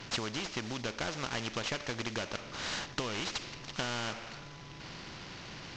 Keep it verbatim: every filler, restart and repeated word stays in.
его действие будет доказано, а не площадка-агрегатор. То есть,